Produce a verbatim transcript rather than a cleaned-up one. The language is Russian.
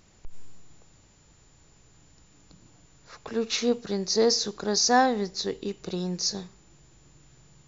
включи принцессу красавицу и принца